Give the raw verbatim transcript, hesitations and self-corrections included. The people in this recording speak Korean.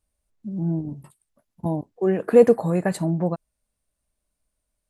음, 어, 올- 그래도 거기가 정보가